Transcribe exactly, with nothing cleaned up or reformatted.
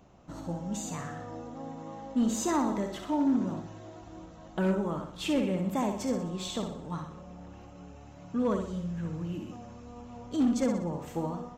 红霞，你笑得从容，而我却仍在这里守望。落英如雨，印证我佛